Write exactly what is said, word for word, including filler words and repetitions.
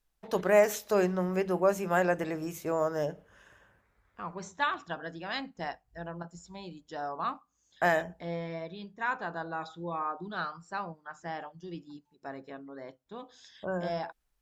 molto presto e non vedo quasi mai la televisione. No, quest'altra praticamente era una testimone di Geova, Eh, è rientrata dalla sua adunanza una sera, un giovedì, mi pare che hanno detto, eh, eh,